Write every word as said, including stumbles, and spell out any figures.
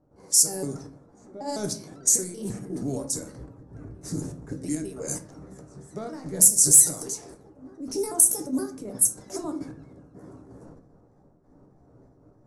So, bird, tree, and water. Could be anywhere. But I guess it's a start. We can now explore the market. Come on.